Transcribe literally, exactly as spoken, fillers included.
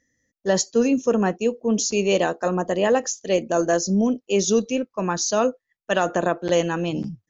L'estudi informatiu considera que el material extret del desmunt és útil com a sòl per al terraplènament.